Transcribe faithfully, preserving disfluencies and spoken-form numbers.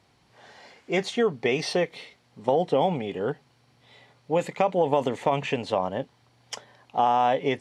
It's your basic volt ohm meter with a couple of other functions on it. Uh, it